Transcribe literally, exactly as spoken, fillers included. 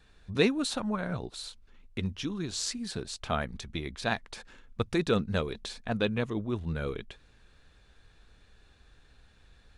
They were somewhere else, in Julius Caesar's time to be exact, but they don't know it, and they never will know it.